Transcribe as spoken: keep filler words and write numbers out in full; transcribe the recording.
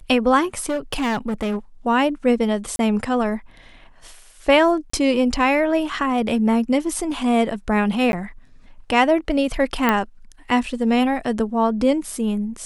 A black silk cap with a wide ribbon of the same color failed to entirely hide a magnificent head of brown hair, gathered beneath her cap after the manner of the Waldensians.